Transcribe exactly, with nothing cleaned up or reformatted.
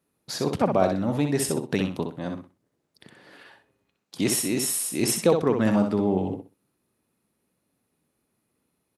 o seu trabalho, não vender seu tempo, tá vendo? Que esse, esse, esse que é o problema do...